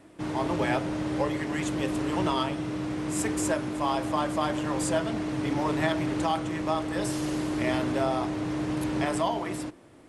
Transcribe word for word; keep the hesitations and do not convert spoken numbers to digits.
on the web, or you can reach me at three oh nine, six seven five, five five zero seven. Be more than happy to talk to you about this. And uh, as always,